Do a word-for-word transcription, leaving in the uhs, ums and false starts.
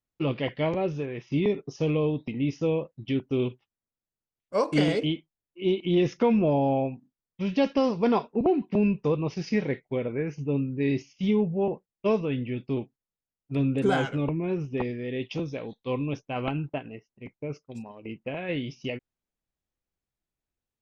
Lo que acabas de decir, solo utilizo YouTube. Ok. Y, y, y, y es como, pues ya todo, bueno, hubo un punto, no sé si recuerdes, donde sí hubo todo en YouTube, donde las Claro. normas de derechos de autor no estaban tan estrictas como ahorita y sí